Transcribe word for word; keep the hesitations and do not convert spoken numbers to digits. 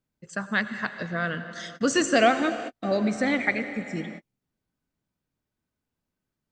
صح، معاكي حق فعلا. بصي الصراحة هو بيسهل حاجات كتير.